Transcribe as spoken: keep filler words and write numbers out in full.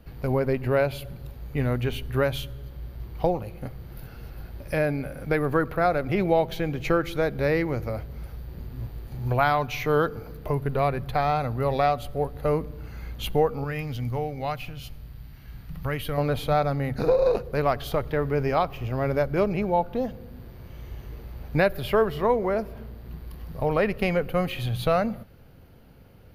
the way they dressed, you know, just dressed holy. And they were very proud of him. He walks into church that day with a loud shirt, polka dotted tie, and a real loud sport coat, sporting rings and gold watches, bracelet on this side. I mean, they like sucked every bit of the oxygen right out of that building. He walked in. And after the service was over with, the old lady came up to him. She said, "Son,